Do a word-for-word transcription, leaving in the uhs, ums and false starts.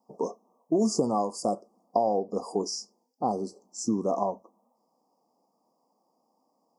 او شناسد آب خوش از شور آب.